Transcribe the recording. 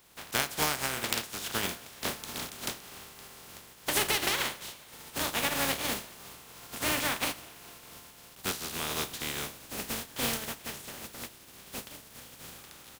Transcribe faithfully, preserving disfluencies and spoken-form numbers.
That's why I had it against the screen. It's a good match. No, I gotta rub it in. It's gonna dry. This is my look to you. Mm-hmm. Can you look up for the ceiling? Thank you.